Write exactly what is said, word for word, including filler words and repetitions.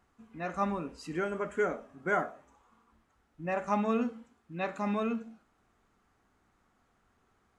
Nerkamul. Serial number twelve. Bird. Nerkamul. Nerkamul.